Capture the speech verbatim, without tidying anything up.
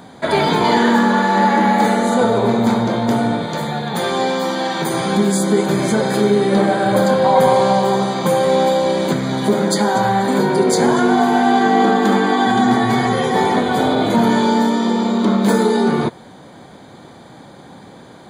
These things are clear to all from time to time.